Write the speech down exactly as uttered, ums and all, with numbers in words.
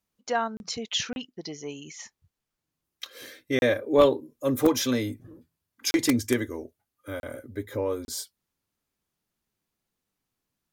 done to treat the disease? Yeah, well, unfortunately, treating's difficult uh, because